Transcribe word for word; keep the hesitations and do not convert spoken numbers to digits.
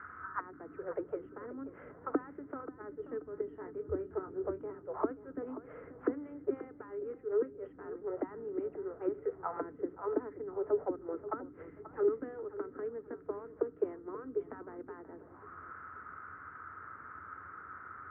و جنوب کشورمون تا بعد سال ورزش باد شدید گاهی تا آمریکا گرد و خاک رو داریم. ضمن اینکه برای جنوب کشورمون در نیمه جنوبی سیستان و بلوچستان و برخی نقاط هرمزگان، جنوب استان‌هایی مثل فارس و کرمان بیشتر برای بعد از